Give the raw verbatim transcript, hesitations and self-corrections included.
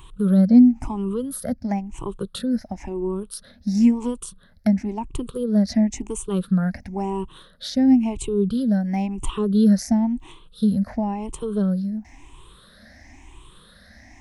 Noureddin, convinced at length of the truth of her words, yielded and reluctantly led her to the slave market where, showing her to a dealer named Hagi Hassan, he inquired her value.